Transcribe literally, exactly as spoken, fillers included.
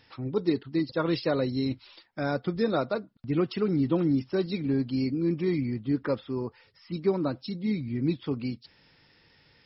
당부대 투된 작리샤라이 투된라 다 디로치로 니동 니서직 르기 응주 유두 값수 시경다 지디 유미 속이